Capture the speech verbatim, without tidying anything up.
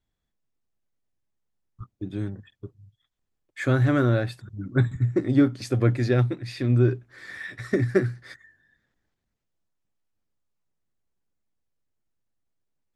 Bir düğün. Şu an hemen araştırıyorum. Yok işte bakacağım. Şimdi